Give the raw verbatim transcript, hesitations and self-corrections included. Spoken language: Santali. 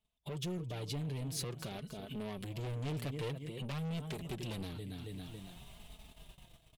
ᱚᱡᱚᱨ ᱵᱟᱭᱡᱟᱱ ᱨᱮᱱ ᱥᱚᱨᱠᱟᱨ ᱱᱚᱣᱟ ᱵᱷᱤᱰᱤᱭᱳ ᱧᱮᱞ ᱠᱟᱛᱮ ᱵᱟᱝ ᱮ ᱛᱤᱨᱯᱤᱛ ᱞᱮᱱᱟ।